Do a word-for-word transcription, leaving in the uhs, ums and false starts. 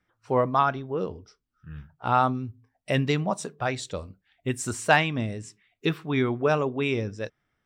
for a Māori world. Mm. Um, and then what's it based on? It's the same as if we are well aware that